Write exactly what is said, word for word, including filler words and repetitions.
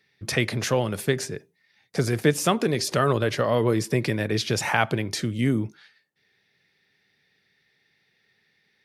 take control and to fix it. Because if it's something external that you're always thinking that it's just happening to you,